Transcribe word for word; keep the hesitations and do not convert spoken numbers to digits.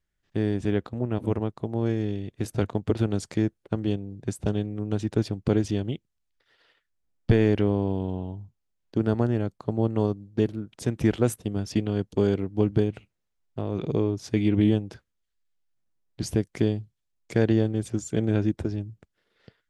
Eh, sería como una forma como de estar con personas que también están en una situación parecida a mí, pero de una manera como no del sentir lástima, sino de poder volver a- o seguir viviendo. ¿Usted qué, qué haría en esos, en esa situación?